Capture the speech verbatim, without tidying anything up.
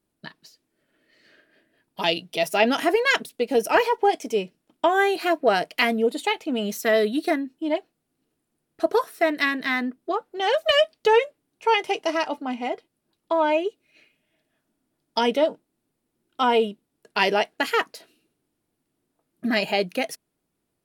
naps. I guess I'm not having naps because I have work to do. I have work and you're distracting me, so you can, you know, pop off and, and, and what? No, no, don't try and take the hat off my head. I, I don't, I, I like the hat. My head gets